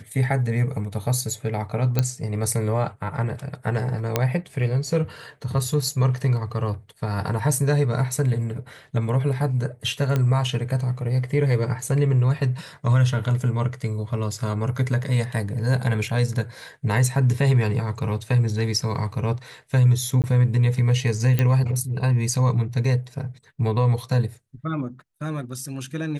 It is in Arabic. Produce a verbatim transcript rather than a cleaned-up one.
في حد بيبقى متخصص في العقارات بس، يعني مثلا لو انا انا انا واحد فريلانسر تخصص ماركتنج عقارات، فانا حاسس ان ده هيبقى احسن، لان لما اروح لحد اشتغل مع شركات عقارية كتير هيبقى احسن لي من واحد اهو انا شغال في الماركتنج وخلاص هماركت لك اي حاجة. لا انا مش عايز ده، انا عايز حد فاهم يعني ايه عقارات، فاهم ازاي بيسوق عقارات، فاهم السوق، فاهم الدنيا فيه ماشية ازاي، غير واحد مثلا قاعد بيسوق منتجات، فالموضوع مختلف. فاهمك فاهمك، بس المشكله ان